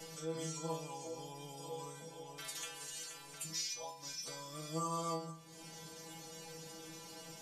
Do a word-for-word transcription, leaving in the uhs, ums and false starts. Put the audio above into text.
تو شام غم